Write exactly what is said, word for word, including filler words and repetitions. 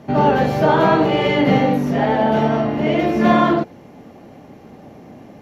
For a song in itself, it's not